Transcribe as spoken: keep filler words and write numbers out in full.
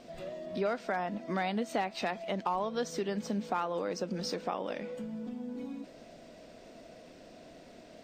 Your friend, Miranda Sakchak, and all of the students and followers of Mister Fowler.